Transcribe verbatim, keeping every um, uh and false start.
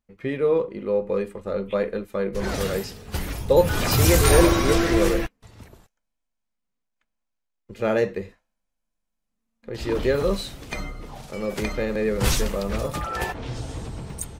Respiro y luego podéis forzar el, el fire cuando queráis. Top sigue nivel diecinueve. Rarete. Habéis sido tier dos. Ah, no, Teamfight en medio que no sirve para nada.